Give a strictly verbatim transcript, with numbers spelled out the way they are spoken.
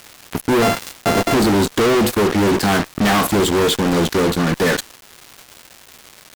before, because it was dulled for a period of time, now it feels worse when those drugs aren't there.